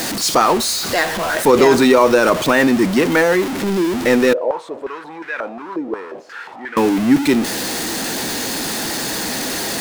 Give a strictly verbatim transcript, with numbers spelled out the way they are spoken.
spouse. That part. For yeah. those of y'all that are planning to get married, mm-hmm. and then also for those of you that are newlyweds, you know, you can